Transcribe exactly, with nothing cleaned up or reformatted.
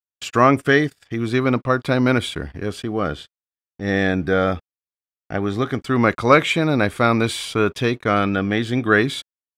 strong faith. He was even a part-time minister. Yes, he was. And uh, I was looking through my collection, and I found this uh, take on Amazing Grace.